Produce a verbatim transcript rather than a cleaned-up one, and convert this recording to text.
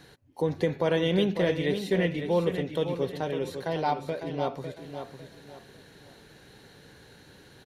Contemporaneamente la direzione di volo tentò di portare lo Skylab in una posizione